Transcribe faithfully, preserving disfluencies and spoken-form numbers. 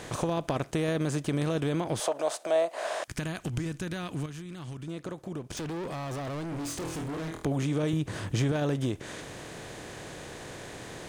Taková partie mezi těmihle dvěma osobnostmi, které obě teda uvažují na hodně kroků dopředu a zároveň místo figurek používají živé lidi.